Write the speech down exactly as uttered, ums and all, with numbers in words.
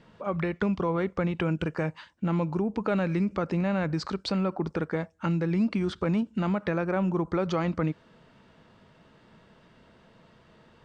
அப்டேட்டும் ப்ரொவைட் பண்ணிட்டு வந்துட்டுருக்கேன். நம்ம குரூப்புக்கான லிங்க் பார்த்திங்கன்னா நான் டிஸ்கிரிப்ஷனில் கொடுத்துருக்கேன். அந்த லிங்க் யூஸ் பண்ணி நம்ம டெலகிராம் குரூப்பில் ஜாயின் பண்ணி